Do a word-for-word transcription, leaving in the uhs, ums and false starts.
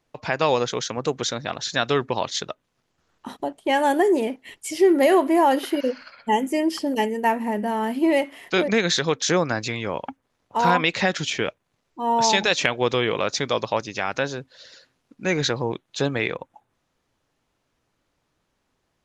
排到我的时候什么都不剩下了，剩下都是不好吃的。哦天呐，那你其实没有必要去南京吃南京大排档啊，因为对，那个时候只有南京有，它还哦没开出去。现哦在全国都有了，青岛的好几家，但是那个时候真没有。